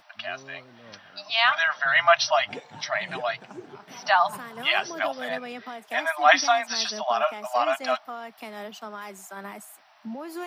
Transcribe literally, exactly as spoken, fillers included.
casting. Yeah. They're very much like trying to like stealth. Yeah, stealth it. And then Life Science is just a lot of a lot of